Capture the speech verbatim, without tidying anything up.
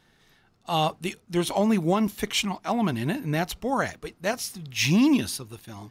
Uh, the, there's only one fictional element in it, and that's Borat. But that's the genius of the film,